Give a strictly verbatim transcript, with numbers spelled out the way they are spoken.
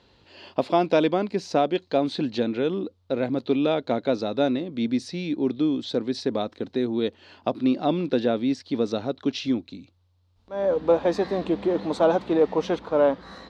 अफगान तालिबान के साबिक council general रहमतुल्लाह काकाज़ादा ने बीबीसी उर्दू सर्विस से बात करते हुए अपनी अमन तजावीज़ की वजाहत कुछ यूँ की। मैं बहैसियत क्योंकि एक मुसालहत के लिए कोशिश कर रहे हैं